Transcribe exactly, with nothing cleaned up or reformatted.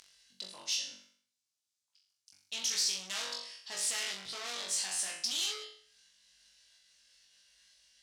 devotion. Interesting note, Hesed in plural is Hesedim.